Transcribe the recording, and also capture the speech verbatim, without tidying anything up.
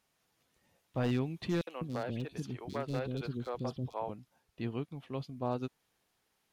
Bei Jungtieren und Weibchen ist die Oberseite des Körpers braun, die Rückenflossenbasis